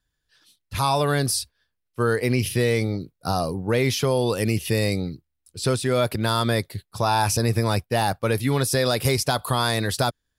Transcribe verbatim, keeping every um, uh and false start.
tolerance for anything uh, racial, anything socioeconomic, class, anything like that. But if you want to say like, hey, stop crying or stop